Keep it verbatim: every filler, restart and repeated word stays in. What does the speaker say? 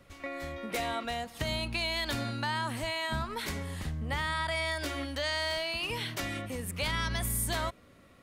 Got me thinking about him night and day. He's got me so